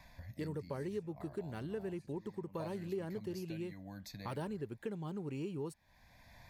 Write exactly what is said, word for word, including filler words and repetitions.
என்னோட பழைய புக்குக்கு நல்ல விலை போட்டு கொடுப்பாரா இல்லையான்னு தெரியலையே. அதான் இதை விற்கணுமான்னு ஒரே யோசனை.